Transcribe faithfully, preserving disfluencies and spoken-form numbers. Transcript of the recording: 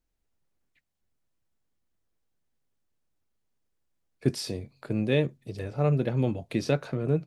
그치. 근데 이제 사람들이 한번 먹기 시작하면은